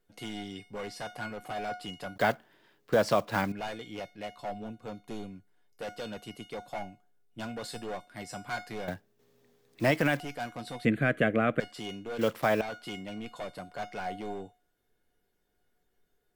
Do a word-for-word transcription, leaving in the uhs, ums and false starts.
ที่บริษัททางรถไฟลาวจีนจำกัดเพื่อสอบถามรายละเอียดและข้อมูลเพิ่มเติมแต่เจ้าหน้าที่ที่เกี่ยวข้องยังบ่สะดวกให้สัมภาษณ์เทื่อในขณะที่การขนส่งสินค้าจากลาวไปจีนด้วยรถไฟลาวจีนยังมีข้อจำกัดหลายอยู่